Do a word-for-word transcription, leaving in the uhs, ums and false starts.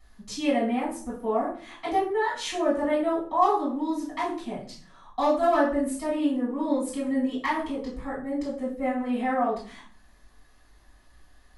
Tiananmen before, and I'm not sure that I know all the rules of etiquette, although I've been studying the rules given in the etiquette department of the Family Herald.